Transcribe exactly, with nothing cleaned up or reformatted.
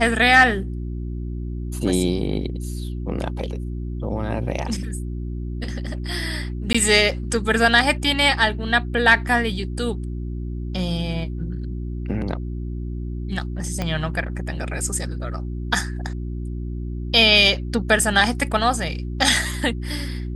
Es real. Pues sí, sí. Es una persona real. Dice, ¿tu personaje tiene alguna placa de YouTube? Eh, No. no, ese señor no creo que tenga redes sociales, ¿verdad? Eh, ¿tu personaje te conoce?